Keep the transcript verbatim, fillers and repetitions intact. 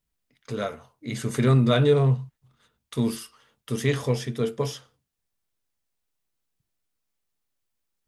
Claro. ¿Y sufrieron daño tus, tus hijos y tu esposa?